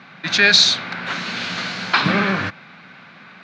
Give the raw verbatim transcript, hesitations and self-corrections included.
Liches.